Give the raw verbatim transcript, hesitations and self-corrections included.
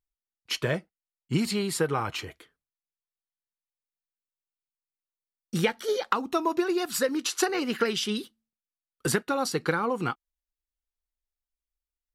Čte Jiří Sedláček. Jaký automobil je v zemičce nejrychlejší? Zeptala se královna